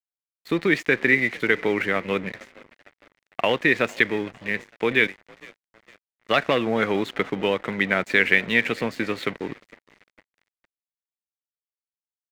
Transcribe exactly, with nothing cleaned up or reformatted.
Sú tu isté triky, ktoré používam dodnes. A o tie sa s tebou dnes podelím. Základ môjho úspechu bola kombinácia, že niečo som si so sebou